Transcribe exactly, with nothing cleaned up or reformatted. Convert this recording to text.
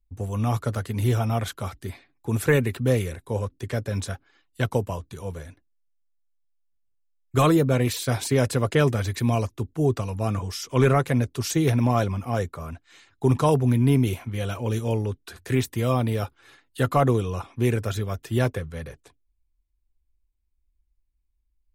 Puvun nahkatakin hiha narskahti, kun Fredrik Beijer kohotti kätensä ja kopautti oveen. Galjebergissä sijaitseva keltaisiksi maalattu puutalo-vanhus oli rakennettu siihen maailman aikaan, kun kaupungin nimi vielä oli ollut Kristiania ja kaduilla virtasivat jätevedet.